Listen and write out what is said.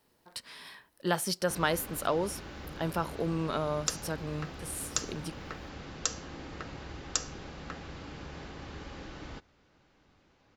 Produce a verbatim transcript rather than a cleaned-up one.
lasse ich das meistens aus, einfach um, äh, sozusagen das in die